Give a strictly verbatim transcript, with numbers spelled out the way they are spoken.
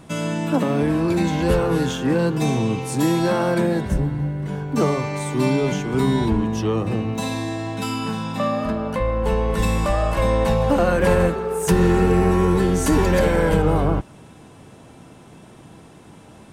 A ili želiš jednu cigaretu dok su još vruća? A reci sireno